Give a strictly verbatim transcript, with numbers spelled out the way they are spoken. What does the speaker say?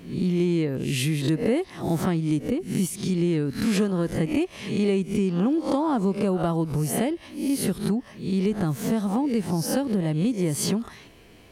il est euh, juge de paix, enfin il l'était, puisqu'il est euh, tout jeune retraité. Il a été longtemps avocat au barreau de Bruxelles et surtout, il est un fervent défenseur de la médiation.